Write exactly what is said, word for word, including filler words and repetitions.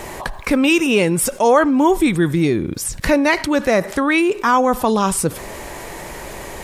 comedians, or movie reviews. Connect with that three-hour philosophy